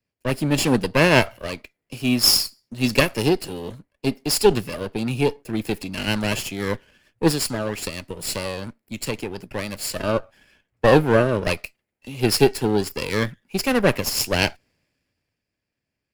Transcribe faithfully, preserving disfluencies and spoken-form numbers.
like you mentioned with the bat, like he's he's got the hit tool. It, it's still developing. He hit three fifty-nine last year. It was a smaller sample, so you take it with a grain of salt. But overall, like his hit tool is there. He's kind of like a slap